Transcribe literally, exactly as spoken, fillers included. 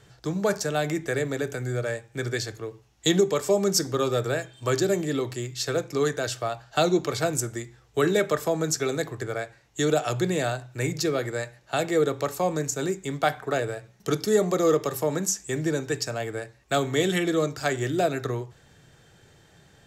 ತುಂಬ ಚೆನ್ನಾಗಿ ತೆರೆ ಮೇಲೆ ತಂದಿದ್ದಾರೆ ನಿರ್ದೇಶಕರು. ಇನ್ನು ಪರ್ಫಾರ್ಮೆನ್ಸ್ಗೆ ಬರೋದಾದ್ರೆ ಬಜರಂಗಿ ಲೋಕಿ, ಶರತ್ ಲೋಹಿತಾಶ್ವ ಹಾಗೂ ಪ್ರಶಾಂತ್ ಸಿದ್ದಿ ಒಳ್ಳೆ ಪರ್ಫಾರ್ಮೆನ್ಸ್ಗಳನ್ನೇ ಕೊಟ್ಟಿದ್ದಾರೆ. ಇವರ ಅಭಿನಯ ನೈಜವಾಗಿದೆ, ಹಾಗೆ ಅವರ ಪರ್ಫಾರ್ಮೆನ್ಸ್ ನಲ್ಲಿ ಇಂಪ್ಯಾಕ್ಟ್ ಕೂಡ ಇದೆ. ಪೃಥ್ವಿ ಅಂಬರ್ ಅವರ ಪರ್ಫಾರ್ಮೆನ್ಸ್ ಎಂದಿನಂತೆ ಚೆನ್ನಾಗಿದೆ. ನಾವು ಮೇಲ್ ಹೇಳಿರುವಂತಹ ಎಲ್ಲಾ ನಟರು